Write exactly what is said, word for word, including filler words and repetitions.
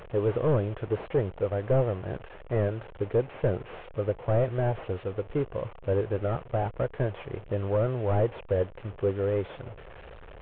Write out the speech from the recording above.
It was owing to the strength of our government and the good sense of the quiet masses of the people that it did not wrap our country in one widespread conflagration.